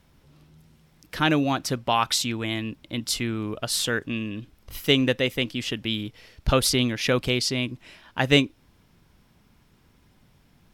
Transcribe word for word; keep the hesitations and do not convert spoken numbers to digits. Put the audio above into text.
kind of want to box you in into a certain thing that they think you should be posting or showcasing. I think